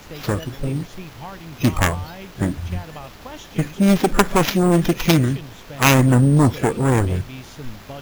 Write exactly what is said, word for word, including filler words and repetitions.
for everything. Super. Thank you. If he is a professional entertainer, I am the most at rarely.